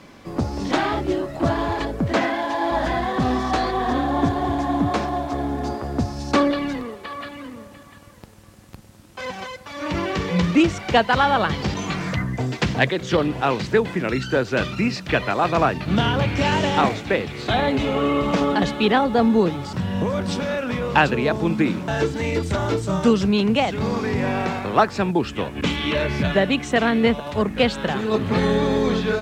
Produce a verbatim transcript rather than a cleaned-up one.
Radio quatre. Disc català de l'any. Aquests són els deu finalistes a Disc català de l'any. Els Pets. Espiral d'Embulls. Adrià Puntí. Dosminguet. L'Axen Busto. David Serràndez Orquestra.